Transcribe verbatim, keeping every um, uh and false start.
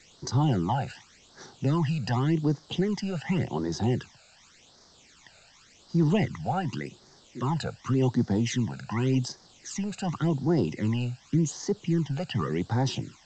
entire life, though he died with plenty of hair on his head. He read widely, but a preoccupation with grades seems to have outweighed any incipient literary passion.